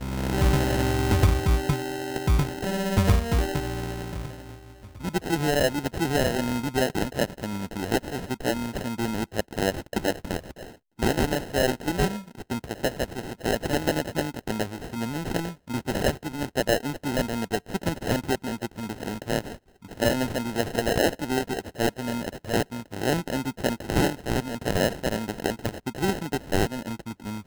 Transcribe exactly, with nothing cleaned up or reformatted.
Liebe Zuhörer, liebe Zuhörerinnen, liebe Interessenten, herzlich willkommen in dem E-Podcast-Semester. Mein Name ist Raul Kühlen, ich bin Professor für Sozialplanmanagement an der Hochschule München. Wir beschäftigen uns dabei insbesondere mit der zukunftsorientierten Entwicklung des Gesundheits und stellen uns an dieser Stelle ausgewählte Expertinnen und Experten rund um die Zentrierungsorientierten Interessen des Landtags begrüßen, befragen und mit ihnen